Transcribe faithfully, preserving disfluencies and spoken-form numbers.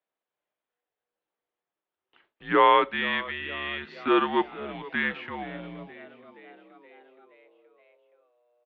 या देवी सर्वभूतेषु